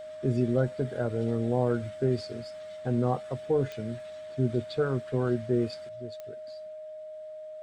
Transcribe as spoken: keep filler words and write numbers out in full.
is elected at an enlarged basis and not apportioned through the territory-based districts.